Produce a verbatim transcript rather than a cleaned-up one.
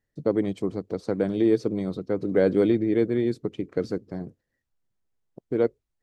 तो कभी नहीं छूट सकता, सडनली ये सब नहीं हो सकता, तो ग्रेजुअली धीरे धीरे इसको ठीक कर सकते हैं। फिर